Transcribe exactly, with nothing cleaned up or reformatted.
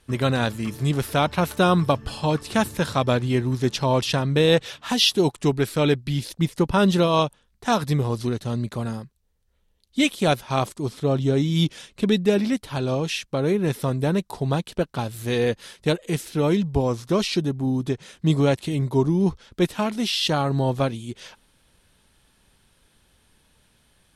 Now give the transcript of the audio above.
نگان عزیز، نیو سرد هستم و پادکست خبری روز چهارشنبه هشتم اکتبر سال بیست بیست و پنج را تقدیم حضورتان می کنم. یکی از هفت استرالیایی که به دلیل تلاش برای رساندن کمک به غزه در اسرائیل بازداشت شده بود، میگوید که این گروه به طرز شرم‌آوری